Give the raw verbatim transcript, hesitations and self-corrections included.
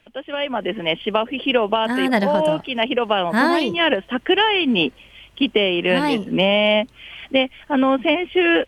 私は今ですね、芝生広場という大きな広場の隣にある桜園に来ているんですね。はい、で、あの先週